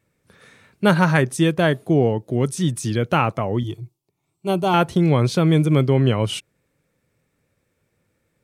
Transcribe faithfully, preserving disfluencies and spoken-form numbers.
那他还接待过国际级的大导演。那大家听完上面这么多描述，